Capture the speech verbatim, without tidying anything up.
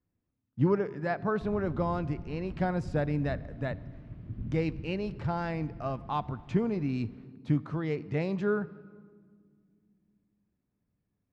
You would that person would have gone to any kind of setting that that gave any kind of opportunity to create danger